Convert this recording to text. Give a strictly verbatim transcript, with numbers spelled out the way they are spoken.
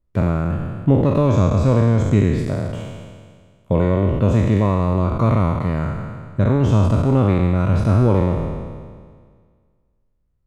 Mutta toisaalta se oli myös piristävä. Oli ollut tosi kiva laulaa karaokea ja runsaasta punaviinimäärästä huolimatta.